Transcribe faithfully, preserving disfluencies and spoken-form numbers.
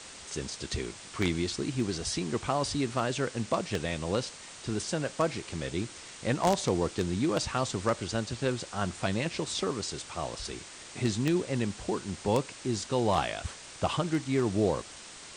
Institute. Previously, he was a senior policy advisor and budget analyst to the Senate Budget Committee and also worked in the U S House of Representatives on financial services policy. His new and important book is Goliath, The Hundred-Year War,